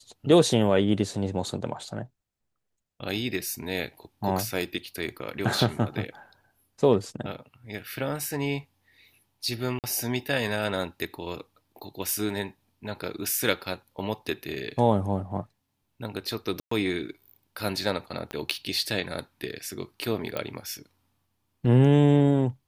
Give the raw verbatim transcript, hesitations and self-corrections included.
両親はイギリスにも住んでましたね。あ、いいですね。こ国はい。際的というか、両親まで。そうですね。あ、いや、フランスに自分も住みたいななんて、こう、ここ数年、なんかうっすらか思ってて、はいはいはい。なんかちょっとどういう感じなのかなってお聞きしたいなって、すごく興味があります。うーん。